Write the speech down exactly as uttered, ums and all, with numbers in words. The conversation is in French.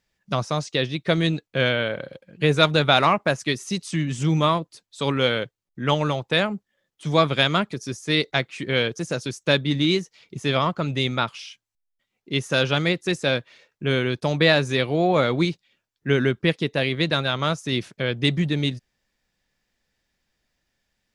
dans le sens caché, comme une euh, réserve de valeur, parce que si tu zoomes out sur le long, long terme, tu vois vraiment que tu sais, accu- euh, tu sais, ça se stabilise et c'est vraiment comme des marches. Et ça n'a jamais, tu sais, ça, le, le tomber à zéro, euh, oui, le, le pire qui est arrivé dernièrement, c'est euh, début deux mille